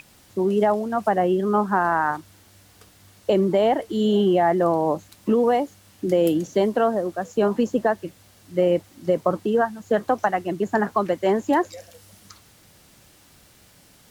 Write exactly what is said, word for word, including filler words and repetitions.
subir a uno para irnos a EMDER y a los clubes de, y centros de educación física que, de, deportivas, ¿no es cierto?, para que empiecen las competencias.